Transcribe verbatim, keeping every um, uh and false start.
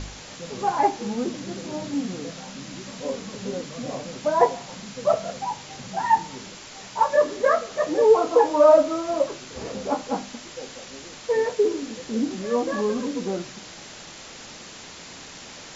Vai, muito bonito. Vai. A minha cachorra tá voando. Meu amor, muito grande.